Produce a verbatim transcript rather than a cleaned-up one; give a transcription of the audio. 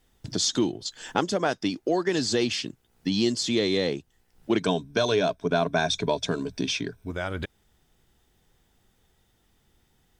the schools. I'm talking about the organization, the N C double A, would have gone belly up without a basketball tournament this year. Without a doubt.